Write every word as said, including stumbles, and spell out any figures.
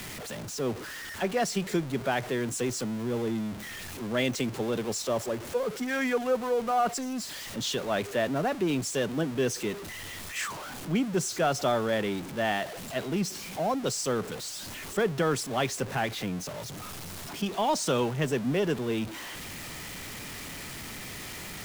thing. So I guess he could get back there and say some really ranting political stuff like, fuck you, you liberal Nazis, and shit like that. Now, that being said, Limp Bizkit, we've discussed already that, at least on the surface, Fred Durst likes to pack chainsaws. He also has admittedly